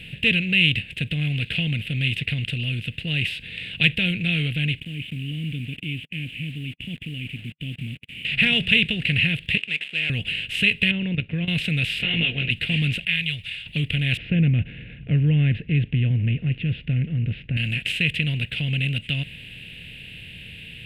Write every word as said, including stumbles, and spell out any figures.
Didn't need to die on the common for me to come to loathe the place. I don't know of any place in London that is as heavily populated with dogma. How people can have picnics there or sit down on the grass in the summer when the Common's annual open-air cinema arrives is beyond me. I just don't understand that. Sitting on the Common in the dark.